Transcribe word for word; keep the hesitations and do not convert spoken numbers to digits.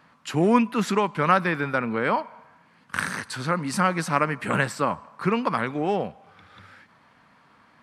좋은 뜻으로 변화되어야 된다는 거예요. 아, 저 사람 이상하게 사람이 변했어, 그런 거 말고